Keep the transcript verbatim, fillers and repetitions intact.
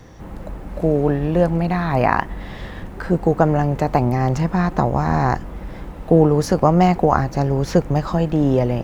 กูเลือกไม่ได้อ่ะคือกูกำลังจะแต่งงานใช่ป่ะแต่ว่ากูรู้สึกว่าแม่กูอาจจะรู้สึกไม่ค่อยดีอะไร